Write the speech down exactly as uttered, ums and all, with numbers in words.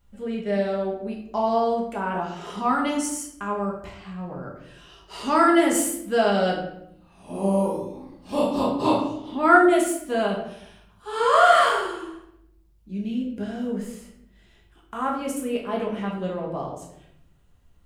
Though, we all gotta harness our power. Harness the oh, harness the ah. You need both. Obviously, I don't have literal balls.